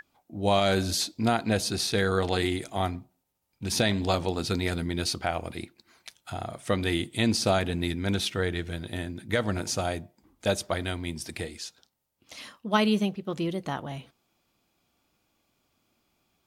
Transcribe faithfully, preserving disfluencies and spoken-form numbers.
was not necessarily on the same level as any other municipality. Uh, from the inside and the administrative and, and governance side, that's by no means the case. Why do you think people viewed it that way?